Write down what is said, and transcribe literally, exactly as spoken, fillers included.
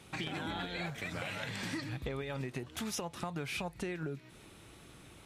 Et oui, on était tous en train de chanter le